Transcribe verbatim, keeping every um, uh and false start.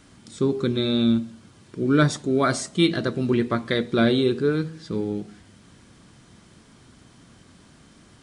So kena ulas kuat sikit ataupun boleh pakai plier ke. So